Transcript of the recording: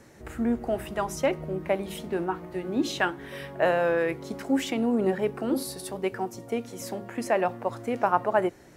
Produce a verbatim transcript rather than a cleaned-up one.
plus confidentielles, qu'on qualifie de marques de niche, euh, qui trouvent chez nous une réponse sur des quantités qui sont plus à leur portée par rapport à des